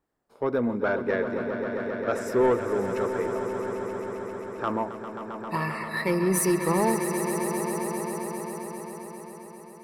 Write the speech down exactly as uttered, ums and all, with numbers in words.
خودمون برگردیم و صلح رو اونجا پیدا کنیم. تمام. خیلی زیبا.